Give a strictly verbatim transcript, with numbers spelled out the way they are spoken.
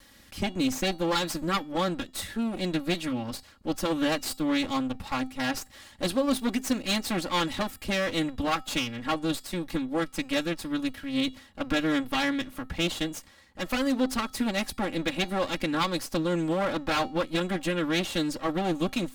Kidney saved the lives of not one but two individuals. We'll tell that story on the podcast, as well as we'll get some answers on healthcare and blockchain and how those two can work together to really create a better environment for patients. And finally, we'll talk to an expert in behavioral economics to learn more about what younger generations are really looking